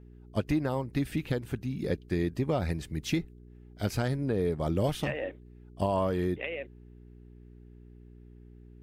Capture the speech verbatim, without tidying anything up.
Og det navn, det fik han, fordi at øh, det var hans métier. Altså, han øh, var losser. Ja, ja. Og, øh, ja, ja.